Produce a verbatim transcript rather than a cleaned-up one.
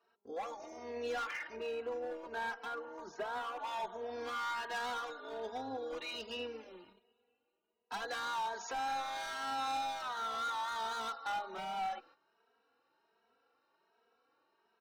وهم يحملون أوزارهم على ظهورهم ألا ساء ما